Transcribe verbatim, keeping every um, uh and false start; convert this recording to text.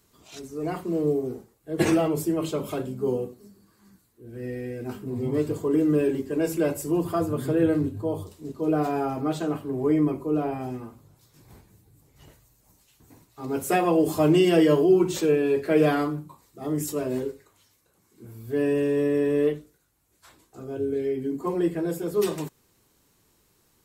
אז אנחנו, הם כולם עושים עכשיו חגיגות, ואנחנו באמת יכולים להיכנס לעצבות חס וחלילה מכוח, מכל ה, מה שאנחנו רואים על כל ה, המצב הרוחני הירוד שקיים בעם ישראל, ו... אבל במקום להיכנס לעצבות אנחנו